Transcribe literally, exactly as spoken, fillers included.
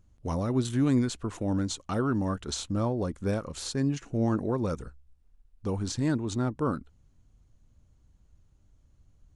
While I was viewing this performance, I remarked a smell like that of singed horn or leather, though his hand was not burnt.